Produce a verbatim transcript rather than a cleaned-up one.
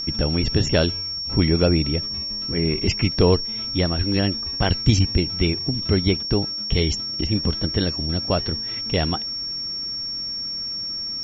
invitado muy especial, Julio Gaviria, eh, escritor y además un gran partícipe de un proyecto que es, es importante en la Comuna cuatro, que llama